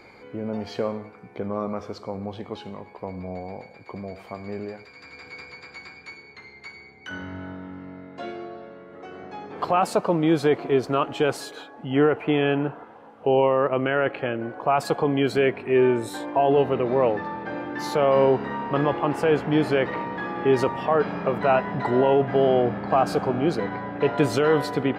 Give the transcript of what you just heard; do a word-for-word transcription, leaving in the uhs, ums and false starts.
y una misión que no nada más es como músico, sino como, como familia. Classical music is not just European or American. Classical music is all over the world. So Manuel Ponce's music is a part of that global classical music. It deserves to be